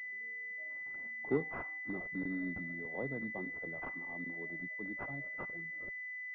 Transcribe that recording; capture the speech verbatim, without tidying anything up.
Kurz nachdem die Räuber die Bank verlassen haben, wurde die Polizei verständigt.